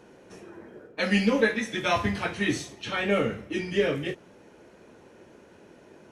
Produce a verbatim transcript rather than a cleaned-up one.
And we know that these developing countries, China, India,